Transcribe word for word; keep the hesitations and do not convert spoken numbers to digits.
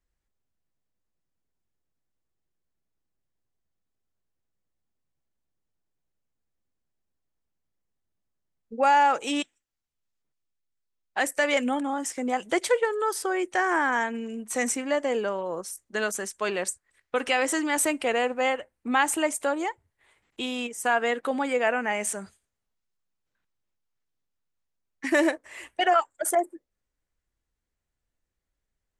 Wow, y ah, está bien, no, no, es genial. De hecho, yo no soy tan sensible de los de los spoilers, porque a veces me hacen querer ver más la historia y saber cómo llegaron a eso. Pero, o sea,